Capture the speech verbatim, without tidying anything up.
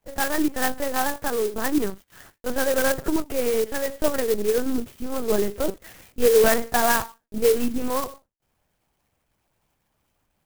pegada, literal pegada hasta los baños. O sea, de verdad es como que esa vez sobrevendieron muchísimos boletos y el lugar estaba llenísimo.